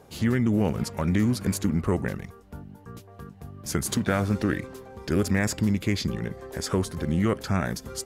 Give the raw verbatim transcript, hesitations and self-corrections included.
here in New Orleans on news and student programming. Since two thousand three, Dillard's Mass Communication Unit has hosted the New York Times